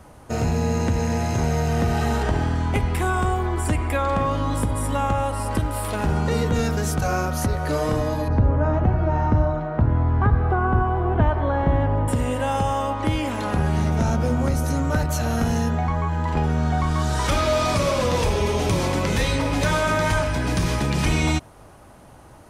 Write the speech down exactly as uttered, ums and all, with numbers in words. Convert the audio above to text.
It comes, it goes, it's lost and found. It never stops, it goes.